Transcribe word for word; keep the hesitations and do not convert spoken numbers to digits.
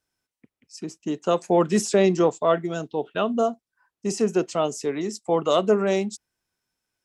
This is theta. For this range of argument of lambda, this is the trans series. For the other range,